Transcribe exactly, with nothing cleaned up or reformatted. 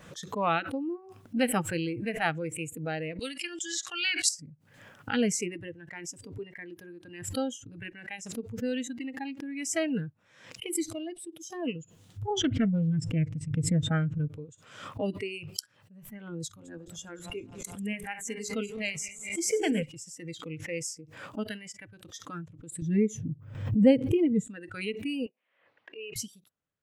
τοξικό άτομο δεν θα, ωφελεί, δεν θα βοηθήσει την παρέα. Μπορεί και να τους δυσκολεύσει. Αλλά εσύ δεν πρέπει να κάνεις αυτό που είναι καλύτερο για τον εαυτό σου. Δεν πρέπει να κάνεις αυτό που θεωρείς ότι είναι καλύτερο για σένα. Και έτσι δυσκολέψεις τους άλλους. Πόσο πια μπορείς να σκέφτεσαι κι εσύ ως άνθρωπος ότι δεν θέλω να δυσκολεύω τους άλλους και ναι, θα είσαι σε δύσκολη θέση. Εσύ δεν έρχεσαι σε δύσκολη θέση όταν έχεις κάποιο τοξικό άνθρωπο στη ζωή σου. Δεν, τι είναι πιο σημαντικό, γιατί η ψυχική